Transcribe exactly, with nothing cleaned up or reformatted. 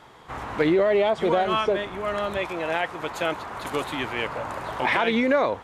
But you already asked me that. And said, you are not making an active attempt to go to your vehicle. Okay? How do you know?